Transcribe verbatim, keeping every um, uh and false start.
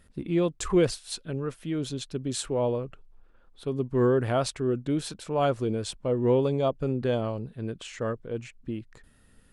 The eel twists and refuses to be swallowed, so the bird has to reduce its liveliness by rolling up and down in its sharp-edged beak.